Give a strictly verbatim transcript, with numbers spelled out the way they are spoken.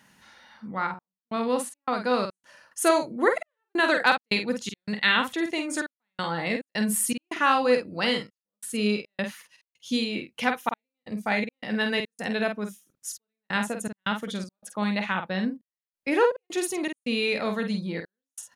Wow. Well, we'll see how it goes. So we're going to have another update with June after things are finalized and see how it went. See if he kept fighting and fighting, and then they just ended up with splitting assets in half, which is what's going to happen. It'll be interesting to see over the years